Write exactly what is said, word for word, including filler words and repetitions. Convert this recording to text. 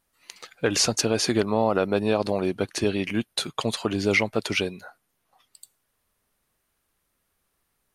Elle s'intéresse également à la manière dont les bactéries luttent contre les agents pathogènes.